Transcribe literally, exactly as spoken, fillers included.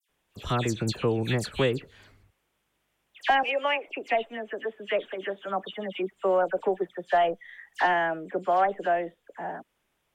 parties until next week. Um, yeah, my expectation is that this is actually just an opportunity for the caucus to say um, goodbye to those uh,